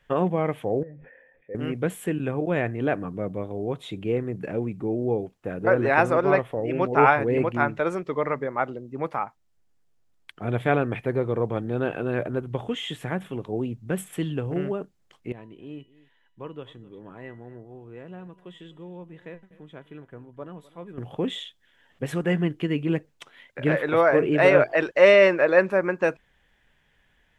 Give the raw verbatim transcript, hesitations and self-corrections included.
اه بعرف اعوم فاهمني، مم. بس اللي هو يعني لا ما ب- بغوطش جامد قوي جوه وبتاع ده، يعني لكن عايز انا اقول لك بعرف دي اعوم واروح متعة، دي متعة، واجي. انت لازم تجرب يا معلم، دي متعة. انا فعلا محتاج اجربها، ان انا انا انا بخش ساعات في الغويط، بس اللي مم. هو يعني ايه، برضو عشان بيبقوا معايا ماما وهو يا لا ما تخشش جوه بيخاف ومش عارف ايه، لما كان ببقى انا واصحابي بنخش، بس هو دايما كده يجيلك يجيلك اللي هو افكار انت، ايه ايوه بقى. الان الان فاهم انت.